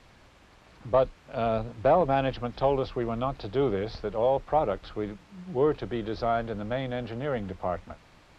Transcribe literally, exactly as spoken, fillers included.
But uh, Bell management told us we were not to do this, that all products we were to be designed in the main engineering department.